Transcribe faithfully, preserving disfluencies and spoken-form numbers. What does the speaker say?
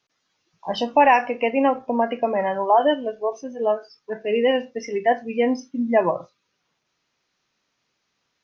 Això farà que quedin automàticament anul·lades les borses de les referides especialitats vigents fins llavors.